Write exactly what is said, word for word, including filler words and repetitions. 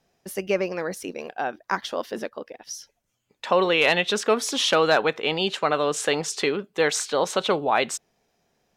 It's the giving and the receiving of actual physical gifts. Totally. And it just goes to show that within each one of those things too, there's still such a wide